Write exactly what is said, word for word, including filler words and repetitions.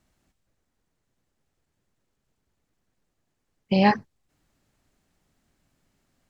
Thế à?